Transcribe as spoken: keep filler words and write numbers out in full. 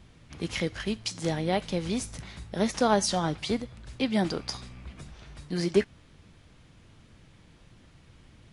des crêperies, pizzerias, cavistes, restauration rapide et bien d'autres. Nous y découvrons